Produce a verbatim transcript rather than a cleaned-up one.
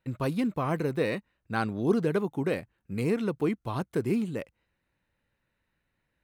என் பையன் பாடுறத நான் ஒரு தடவ கூட நேர்ல போய் பார்த்ததே இல்ல.